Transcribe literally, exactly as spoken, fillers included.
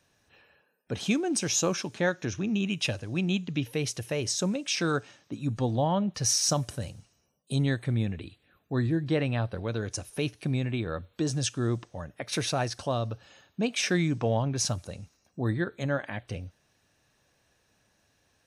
But humans are social characters. We need each other. We need to be face-to-face. So make sure that you belong to something in your community where you're getting out there, whether it's a faith community or a business group or an exercise club. Make sure you belong to something where you're interacting